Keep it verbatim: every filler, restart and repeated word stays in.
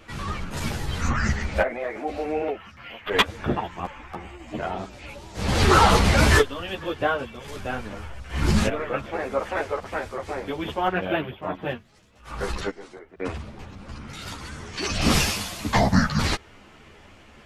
Dai, move, move, move. Okay. Oh, my God. Don't even go down there, don't go down there. Yeah, go to flame, go to flame, go to flame, go to flame. Yo, we spawn in flame, we spawn in flame. Good, good, good, good.